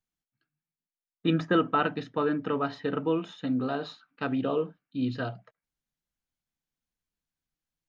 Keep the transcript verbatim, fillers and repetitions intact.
Dins del parc es poden trobar cérvols, senglars, cabirol i isard.